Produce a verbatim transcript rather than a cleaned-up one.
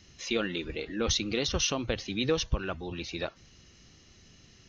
Libre: los ingresos son percibidos por la publicidad.